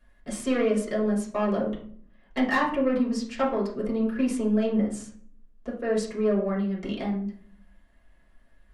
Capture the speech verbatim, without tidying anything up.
A serious illness followed, and afterward he was troubled with an increasing lameness, the first real warning of the end.